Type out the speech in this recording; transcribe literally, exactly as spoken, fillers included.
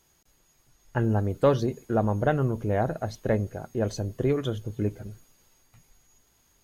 En la mitosi, la membrana nuclear es trenca i els centríols es dupliquen.